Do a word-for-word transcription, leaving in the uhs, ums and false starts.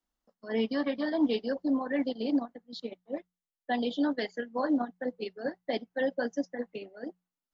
Radio radial and radiofemoral delay not appreciated. Condition of vessel wall not palpable. Peripheral pulses palpable.